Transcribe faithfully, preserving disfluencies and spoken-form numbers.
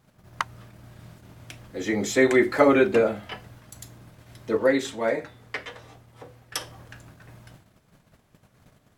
As you can see, we've coated the, the raceway.